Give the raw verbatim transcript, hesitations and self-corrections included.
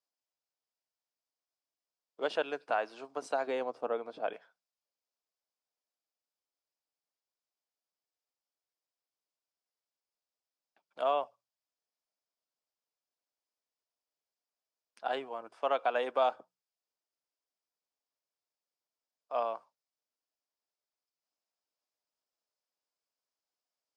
يا باشا اللي انت عايزه، شوف بس حاجة ايه ما اتفرجناش عليها. اه. ايوه هنتفرج على ايه بقى؟ اه.